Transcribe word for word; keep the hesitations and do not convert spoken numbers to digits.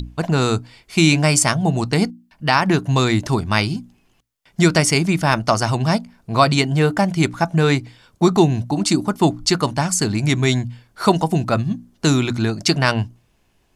bất ngờ khi ngay sáng mùng một Tết đã được mời thổi máy. Nhiều tài xế vi phạm tỏ ra hống hách, gọi điện nhờ can thiệp khắp nơi, cuối cùng cũng chịu khuất phục trước công tác xử lý nghiêm minh, không có vùng cấm từ lực lượng chức năng.